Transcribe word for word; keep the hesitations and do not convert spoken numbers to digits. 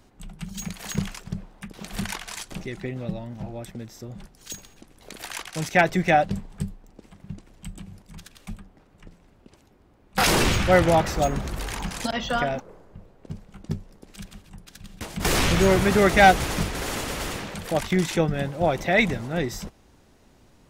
Okay, Peyton got long. I'll watch mid still. One's cat, two cat. Fire box, got him. Nice shot. Cat. Mid door, mid door cat. Fuck, huge kill, man. Oh, I tagged him. Nice.